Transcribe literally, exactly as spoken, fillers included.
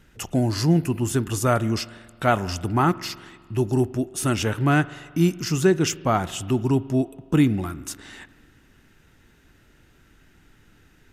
do conjunto dos empresários Carlos de Matos, do Grupo Saint-Germain, e José Gaspar, do Grupo Primland.